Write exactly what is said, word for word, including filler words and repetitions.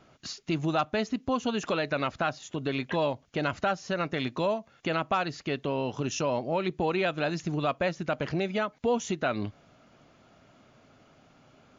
Στη Βουδαπέστη πόσο δύσκολα ήταν να φτάσεις στον τελικό και να φτάσεις σε ένα τελικό και να πάρεις και το χρυσό? Όλη η πορεία δηλαδή στη Βουδαπέστη, τα παιχνίδια, πώς ήταν?